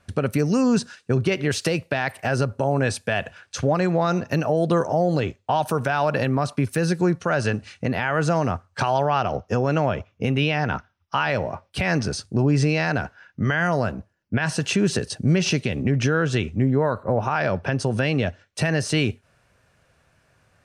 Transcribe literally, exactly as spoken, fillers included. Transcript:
But if you lose, you'll get your stake back as a bonus bet. twenty-one and older only. Offer valid and must be physically present in Arizona, Colorado, Illinois, Indiana, Iowa, Kansas, Louisiana, Maryland, Massachusetts, Michigan, New Jersey, New York, Ohio, Pennsylvania, Tennessee,